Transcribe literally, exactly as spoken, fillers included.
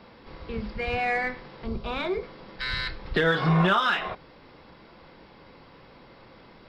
Is there an N? There's not!